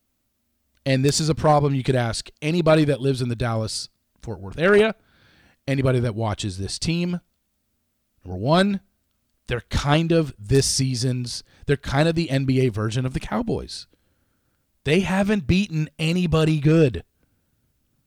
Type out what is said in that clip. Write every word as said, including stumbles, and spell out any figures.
And this is a problem you could ask anybody that lives in the Dallas-Fort Worth area, anybody that watches this team. Number one, they're kind of this season's, they're kind of the N B A version of the Cowboys. They haven't beaten anybody good.